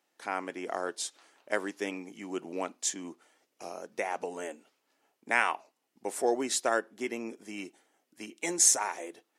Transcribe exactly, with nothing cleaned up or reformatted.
comedy, arts, everything you would want to uh, dabble in. Now, before we start getting the the inside